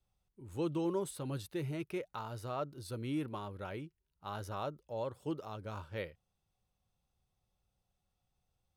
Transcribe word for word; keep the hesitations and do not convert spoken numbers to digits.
وہ دونوں سمجھتے ہیں کہ آزاد ضمیر ماورائی، آزاد اور خود آگاہ ہے۔